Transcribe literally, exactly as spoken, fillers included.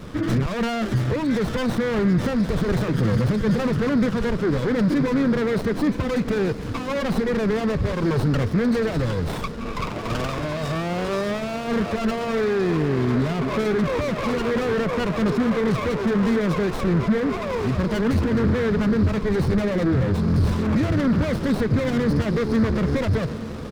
Y ahora un descanso en Santo Sobresalto. Nos encontramos con un viejo conocido, un antiguo miembro de este chip y que ahora se ve rodeado por los recién llegados. Arcanoid, la peripecia de Negra, perteneciente a una especie en vías de extinción y protagonista de un juego que también parece destinado a la vida. Pierde un puesto y se queda en esta décimo tercera plaza.